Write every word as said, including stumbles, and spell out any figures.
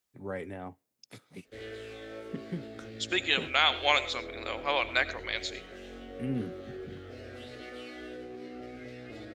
right now. Speaking of not wanting something, though, how about necromancy? Mm.